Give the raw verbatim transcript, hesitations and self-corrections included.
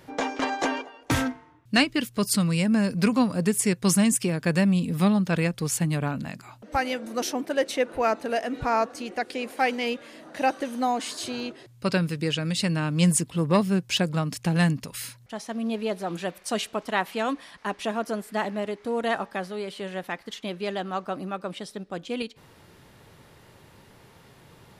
Najpierw podsumujemy drugą edycję Poznańskiej Akademii Wolontariatu Senioralnego. Panie wnoszą tyle ciepła, tyle empatii, takiej fajnej kreatywności. Potem wybierzemy się na międzyklubowy przegląd talentów. Czasami nie wiedzą, że coś potrafią, a przechodząc na emeryturę okazuje się, że faktycznie wiele mogą i mogą się z tym podzielić.